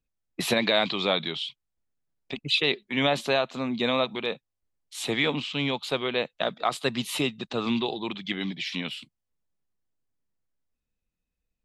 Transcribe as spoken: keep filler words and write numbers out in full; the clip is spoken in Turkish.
Bir sene garanti uzar diyorsun. Peki şey, üniversite hayatının genel olarak böyle seviyor musun, yoksa böyle ya aslında bitseydi de tadında olurdu gibi mi düşünüyorsun?